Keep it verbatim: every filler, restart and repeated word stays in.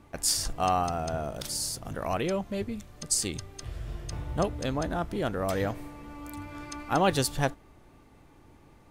That's uh, it's under audio, maybe? Let's see. Nope, it might not be under audio. I might just have...